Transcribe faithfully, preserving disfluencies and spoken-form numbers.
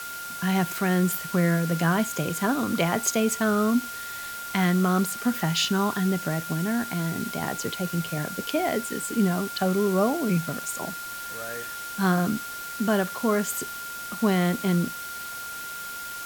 I have friends where the guy stays home. Dad stays home, and mom's the professional and the breadwinner, and dads are taking care of the kids. It's, you know, total role reversal. Right. Um, but of course, when, and